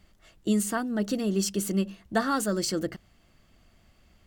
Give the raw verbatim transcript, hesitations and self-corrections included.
İnsan-makine ilişkisini daha az alışıldık